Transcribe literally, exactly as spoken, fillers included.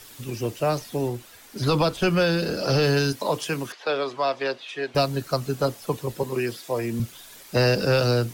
dużo czasu. Zobaczymy, o czym chce rozmawiać dany kandydat, co proponuje w swoim